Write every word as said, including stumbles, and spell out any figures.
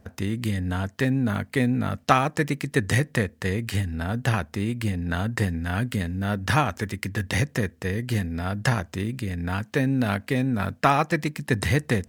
ती घेना तेन्ना केन्ना ता तेती कितें धेते ते घेना धाती घेना धेना घेना धा तेती कितें धेते ते घेना धाती घेना तेन्ना केन्ना ता तेती कितें धेते